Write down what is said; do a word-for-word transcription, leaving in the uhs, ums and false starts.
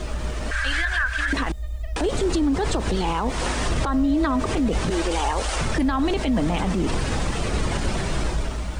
ไอ้เรื่องราวที่มันผ่านเฮ้ยจริงๆมันก็จบไปแล้วตอนนี้น้องก็เป็นเด็กดีไปแล้วคือน้องไม่ได้เป็นเหมือนในอดีต